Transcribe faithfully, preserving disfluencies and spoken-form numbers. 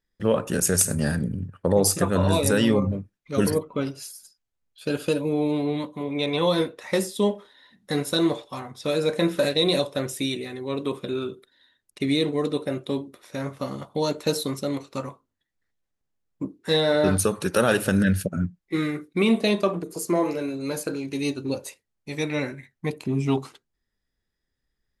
دلوقتي اساسا يعني خلاص كده بصراحة اللي اه يعني هو زيه يعتبر خلصت. كويس في في و- و- يعني هو تحسه إنسان محترم، سواء إذا كان في أغاني أو تمثيل، يعني برضه في الكبير برضه كان توب، فاهم؟ فهو تحسه إنسان محترم. آه. بالظبط اتقال عليه فنان فعلا. مم. مين تاني طب بتسمعه من الناس الجديدة دلوقتي غير ميكي وجوكر؟